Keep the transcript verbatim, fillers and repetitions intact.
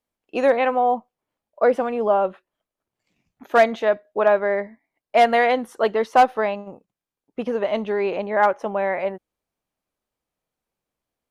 either animal or someone you love, friendship, whatever, and they're in like they're suffering because of an injury, and you're out somewhere and